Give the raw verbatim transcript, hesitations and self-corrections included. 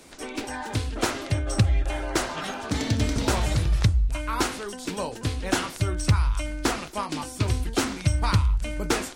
I search low and I search high, trying to find myself a cutie pie, but there's